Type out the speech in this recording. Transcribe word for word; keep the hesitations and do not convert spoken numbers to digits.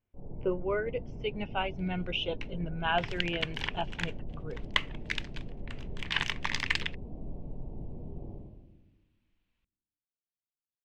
The word signifies membership in the Masurian ethnic group.